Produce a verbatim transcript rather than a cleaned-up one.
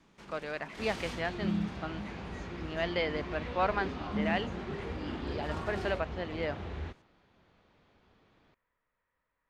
coreografías que se hacen son un nivel de, de performance literal y a lo mejor es solo parte del video.